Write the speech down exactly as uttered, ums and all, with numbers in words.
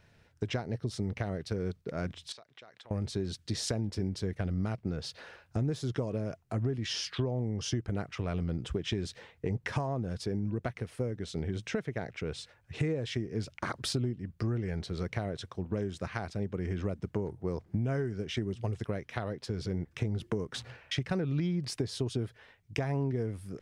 the Jack Nicholson character, uh, Jack Torrance's descent into kind of madness. And this has got a, a really strong supernatural element, which is incarnate in Rebecca Ferguson, who's a terrific actress. Here she is absolutely brilliant as a character called Rose the Hat. Anybody who's read the book will know that she was one of the great characters in King's books. She kind of leads this sort of gang of